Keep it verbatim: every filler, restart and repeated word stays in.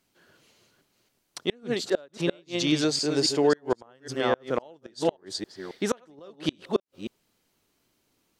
You know who uh, teenage Jesus in this story reminds me of, in all of these stories? He's like Loki.